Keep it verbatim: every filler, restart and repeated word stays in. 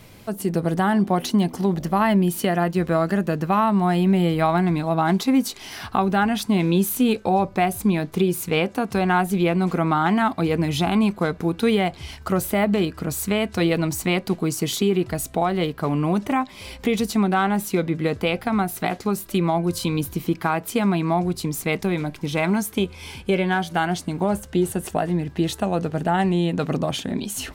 Dobar dan, počinje Klub dva, emisija Radio Beograda dva, moje ime je Jovana Milovančević, a u današnjoj emisiji o pesmi od tri sveta, to je naziv jednog romana o jednoj ženi koja putuje kroz sebe i kroz svet, o jednom svetu koji se širi ka spolja i ka unutra. Pričat ćemo danas i o bibliotekama, svetlosti, mogućim mistifikacijama i mogućim svetovima književnosti, jer je naš današnji gost, pisac Vladimir Pištalo. Dobar dan i dobrodošli u emisiju.